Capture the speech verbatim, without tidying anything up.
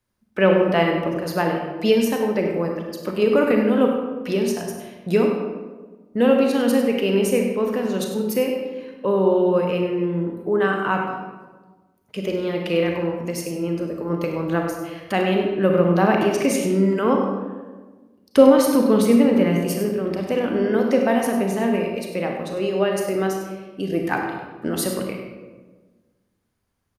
Pregunta en el podcast, vale, piensa cómo te encuentras, porque yo creo que no lo piensas. Yo no lo pienso, no sé, de que en ese podcast lo escuche o en una app que tenía que era como de seguimiento de cómo te encontrabas. También lo preguntaba y es que si no tomas tú conscientemente la decisión de preguntártelo, no te paras a pensar de, espera, pues hoy igual estoy más irritable, no sé por qué.